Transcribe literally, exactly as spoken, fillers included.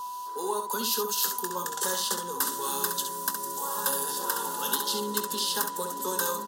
Owa konsho shakuwa mtasha no wacha. Manichindi pisha potona.